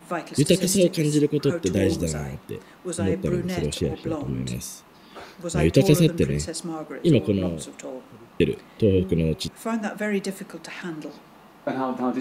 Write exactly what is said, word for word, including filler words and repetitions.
豊かさを感じることって大事だなって思ったので、それをシェアしたいと思います。まあ、豊かさってね、今この東北の地